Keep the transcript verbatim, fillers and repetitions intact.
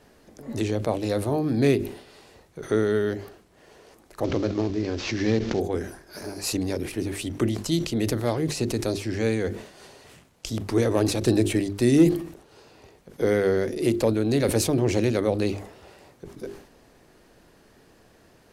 déjà parlé avant, mais euh, quand on m'a demandé un sujet pour euh, un séminaire de philosophie politique, il m'est apparu que c'était un sujet euh, qui pouvait avoir une certaine actualité, euh, étant donné la façon dont j'allais l'aborder.